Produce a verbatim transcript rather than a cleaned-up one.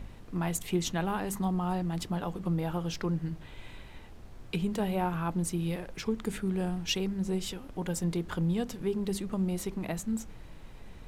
meist viel schneller als normal, manchmal auch über mehrere Stunden. Hinterher haben sie Schuldgefühle, schämen sich oder sind deprimiert wegen des übermäßigen Essens.